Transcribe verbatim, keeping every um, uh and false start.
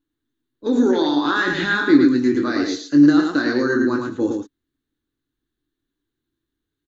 Overall, I'm happy with the new device, enough that I ordered one for both